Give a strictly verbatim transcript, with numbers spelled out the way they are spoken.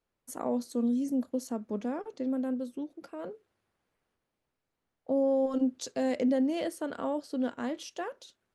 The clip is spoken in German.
ist auch so ein riesengroßer Buddha, den man dann besuchen kann. Und äh, in der Nähe ist dann auch so eine Altstadt.